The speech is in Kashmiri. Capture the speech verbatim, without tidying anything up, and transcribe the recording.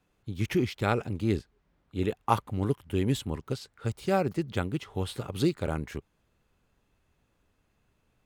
یہ چھ اشتعال انگیز ییٚلہ اکھ ملک دویمس ملکس ہتھیار دتھ جنگچ حوصلہٕ افزٲیی کران چھ۔